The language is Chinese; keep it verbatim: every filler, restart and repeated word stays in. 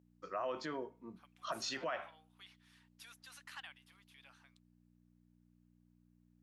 然后就嗯很奇怪，会就就是看了你就会觉得很